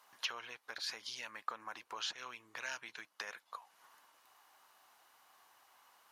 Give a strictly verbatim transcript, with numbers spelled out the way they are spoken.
Yo le perseguíame con mariposeo ingrávido y terco.